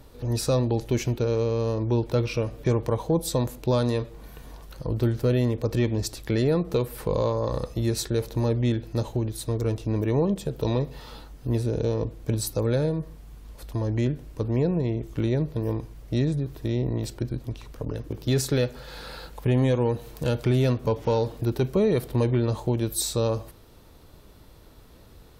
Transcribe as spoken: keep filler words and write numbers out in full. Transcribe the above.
Nissan был точно был также первопроходцем в плане удовлетворения потребностей клиентов. Если автомобиль находится на гарантийном ремонте, то мы предоставляем автомобиль подменный, и клиент на нем ездит и не испытывает никаких проблем. Если, к примеру, клиент попал в ДТП, и автомобиль находится